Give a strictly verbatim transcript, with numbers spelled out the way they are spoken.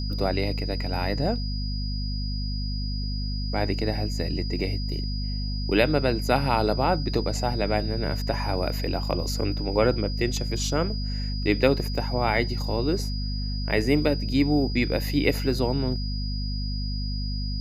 برضو عليها كده كالعادة. بعد كده هلزق الاتجاه التاني، ولما بلزقها على بعض بتبقى سهلة بقى ان انا افتحها واقفلها. خلاص انتوا مجرد ما بتنشف الشمع بتبدأوا تفتحوها عادي خالص. عايزين بقى تجيبوا بيبقى فيه قفل صغنن